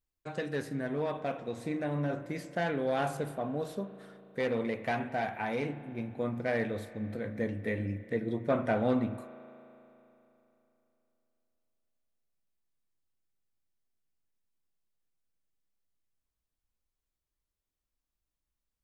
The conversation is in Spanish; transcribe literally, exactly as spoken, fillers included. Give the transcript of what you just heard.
El de Sinaloa patrocina a un artista, lo hace famoso, pero le canta a él y en contra de los contra- del, del, del grupo antagónico.